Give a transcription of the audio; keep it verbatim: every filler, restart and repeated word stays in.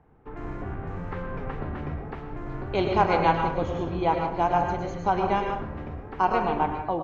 Elkarren arteko zubiak garatzen ez badira, harremanak